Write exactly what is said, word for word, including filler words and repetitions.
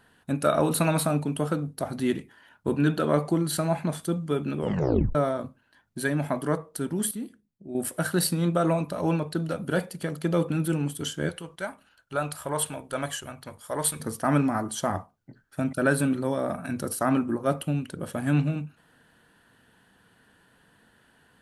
انت اول سنة مثلا كنت واخد تحضيري، وبنبدأ بقى كل سنة احنا في طب بنبقى بنبدأ زي محاضرات روسي. وفي اخر السنين بقى لو انت اول ما بتبدأ براكتيكال كده وتنزل المستشفيات وبتاع، لا انت خلاص ما قدامكش بقى، انت خلاص انت تتعامل مع الشعب. فانت لازم اللي هو انت تتعامل بلغتهم، تبقى فاهمهم.